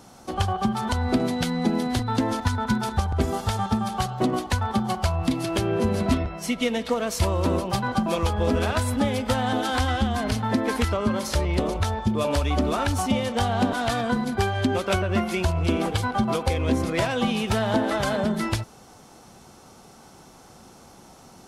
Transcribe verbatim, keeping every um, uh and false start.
Si tienes corazón, no lo podrás negar, que fui tu adoración, tu amor y tu ansiedad. No trates de fingir lo que no es realidad.